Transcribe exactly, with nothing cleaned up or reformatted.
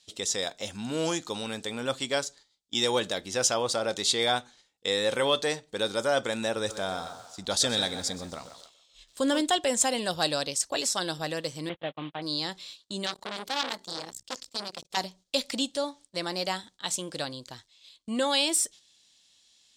que sea. Es muy común en tecnológicas y de vuelta, quizás a vos ahora te llega eh, de rebote, pero trata de aprender de esta situación en la que nos encontramos. Fundamental pensar en los valores. ¿Cuáles son los valores de nuestra compañía? Y nos comentaba Matías que esto tiene que estar escrito de manera asincrónica. No es